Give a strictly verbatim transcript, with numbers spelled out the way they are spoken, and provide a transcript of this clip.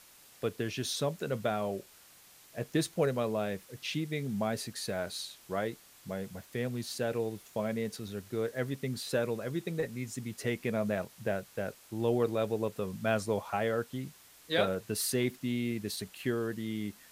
but there's just something about at this point in my life, achieving my success, right? My my family's settled, finances are good, everything's settled, everything that needs to be taken on that that that lower level of the Maslow hierarchy, Yep. the the safety, the security,